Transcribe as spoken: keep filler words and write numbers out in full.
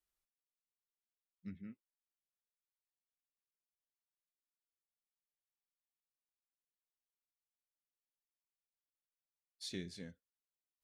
Mh-mh. Sì, sì.